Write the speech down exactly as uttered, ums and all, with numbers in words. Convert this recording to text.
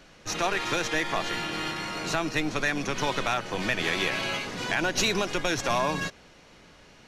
Historic first day crossing. Something for them to talk about for many a year. An achievement to boast of.